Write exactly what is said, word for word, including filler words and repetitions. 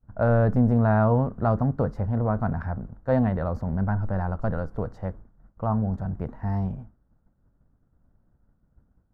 เออจริงๆแล้วเราต้องตรวจเช็คให้เรียบร้อยก่อนนะครับก็ยังไงเดี๋ยวเราส่งแม่บ้านเข้าไปแล้วแล้วก็เดี๋ยวเราตรวจเช็คกล้องวงจรปิดให้